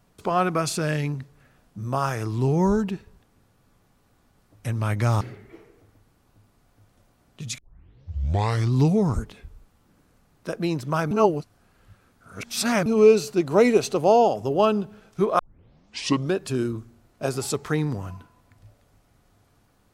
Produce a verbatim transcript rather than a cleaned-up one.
responded by saying, "My Lord and my God." Did you? My Lord. That means my no. Sam, who is the greatest of all, the one who I submit to as the supreme one.